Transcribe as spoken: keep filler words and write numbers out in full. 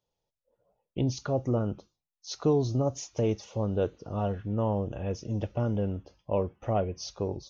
In Scotland, schools not state-funded are known as independent or private schools.